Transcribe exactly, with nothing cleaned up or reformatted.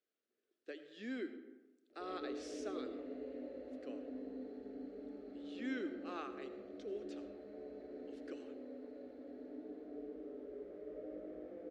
that you are a son of God. You are a daughter of God.